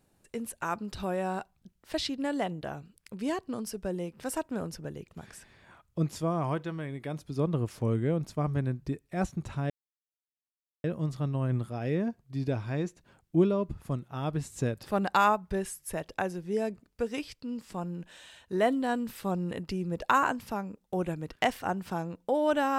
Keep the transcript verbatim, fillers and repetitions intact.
ins Abenteuer verschiedener Länder. Wir hatten uns überlegt, was hatten wir uns überlegt, Max? Und zwar, heute haben wir eine ganz besondere Folge. Und zwar haben wir den ersten Teil unserer neuen Reihe, die da heißt Urlaub von A bis Z. Von A bis Z. Also wir berichten von Ländern, von die mit A anfangen oder mit F anfangen oder